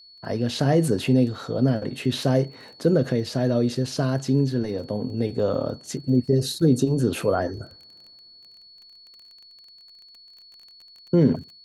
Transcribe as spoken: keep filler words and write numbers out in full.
拿一个筛子去那个河那里去筛，真的可以筛到一些沙金之类的东，那个金那些碎金子出来的。嗯。